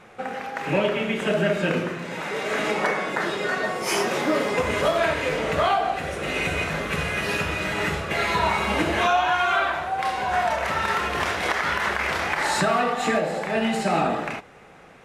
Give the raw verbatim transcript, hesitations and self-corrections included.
Mojtý bicep ze předu. Side chest, any side.